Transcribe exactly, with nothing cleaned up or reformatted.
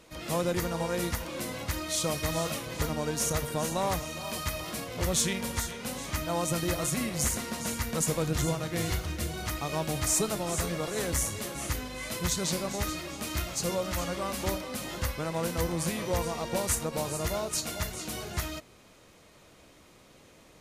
هواداری به نماره شاهنامه، به نماره سرفالله باشین. نوازنده عزیز نسبت جوانگی آقا محسن مقدمی بریز نشکه شدمون سوال میمانگان با به نماره نوروزی با آقا عباس لباغربات